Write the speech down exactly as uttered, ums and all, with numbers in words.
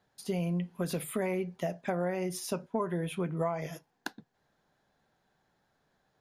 Goldstein was afraid that Peres' supporters would riot.